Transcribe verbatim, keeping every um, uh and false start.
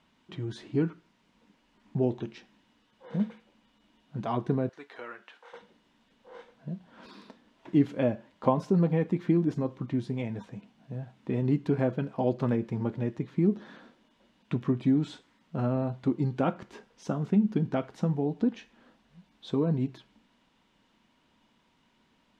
to use here voltage yeah? and ultimately current. Yeah? If a constant magnetic field is not producing anything, yeah? they need to have an alternating magnetic field to produce, uh, to induct something, to induct some voltage. So I need